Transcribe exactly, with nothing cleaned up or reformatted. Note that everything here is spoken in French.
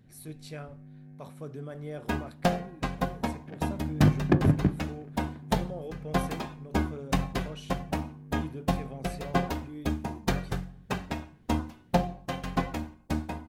se tient parfois de manière remarquable. C'est pour ça que je pense qu'il faut vraiment repenser notre approche plus de prévention, plus